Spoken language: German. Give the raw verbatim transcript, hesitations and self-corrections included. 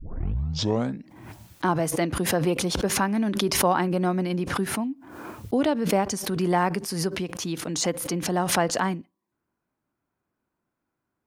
sein. Aber ist dein Prüfer wirklich befangen und geht voreingenommen in die Prüfung? Oder bewertest du die Lage zu subjektiv und schätzt den Verlauf falsch ein?